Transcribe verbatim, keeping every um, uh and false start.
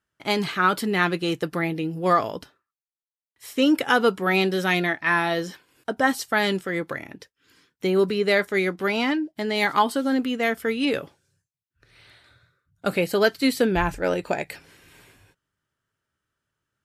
and how to navigate the branding world. Think of a brand designer as a best friend for your brand. They will be there for your brand, and they are also going to be there for you. Okay, so let's do some math really quick.